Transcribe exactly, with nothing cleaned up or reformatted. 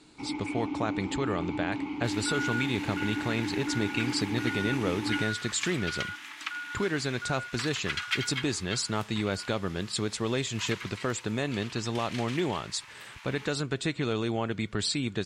before clapping Twitter on the back, as the social media company claims it's making significant inroads against extremism. Twitter's in a tough position. It's a business, not the U S government, so its relationship with the First Amendment is a lot more nuanced, but it doesn't particularly want to be perceived as